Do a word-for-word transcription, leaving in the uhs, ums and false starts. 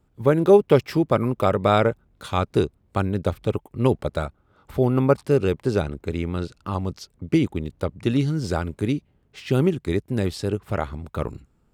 وۄنہِ گوٚو، تۄہہِ چھُو پنُن کارٕبٲرِ کھاتہٕ، پنٛنہِ دفترُک نوٚو پتاہ، فون نمبر تہٕ رٲبطہٕ زانٛکٲری منٛز آمٕژ بییٚہِ کُنہِ تبدیٖلی ہٕنٛز زانٛکٲری شٲمِل کٔرِتھ نوِ سرٕ فراہم کرُن۔